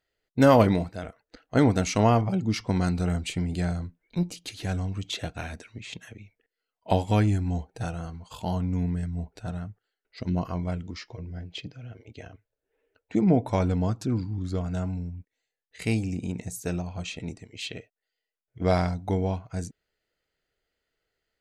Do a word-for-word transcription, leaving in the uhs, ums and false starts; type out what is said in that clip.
نه آقای محترم. آقای محترم شما اول گوش کن من دارم چی میگم. این تیکه کلام رو چقدر میشنویم؟ آقای محترم، خانوم محترم، شما اول گوش کن من چی دارم میگم. توی مکالمات روزانمون خیلی این اصطلاح ها شنیده میشه و گواه از